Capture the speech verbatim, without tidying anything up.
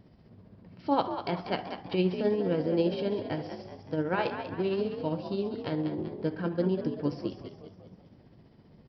Ford accepted Jason's resignation as the right way for him and the company to proceed.